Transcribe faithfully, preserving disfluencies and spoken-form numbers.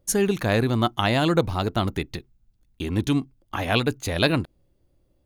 സൈഡിൽ കയറിവന്ന അയാളുടെ ഭാഗത്താണ് തെറ്റ്, എന്നിട്ടും അയാളുടെ ചെല കണ്ട്.